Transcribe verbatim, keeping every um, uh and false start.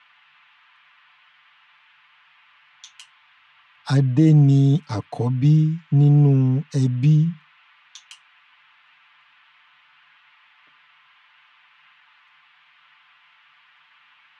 Adé ni àkọ́bí nínú ẹbí.